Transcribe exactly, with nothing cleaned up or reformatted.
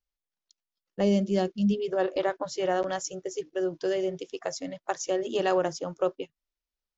La identidad individual era considerada una síntesis producto de identificaciones parciales y elaboración propia.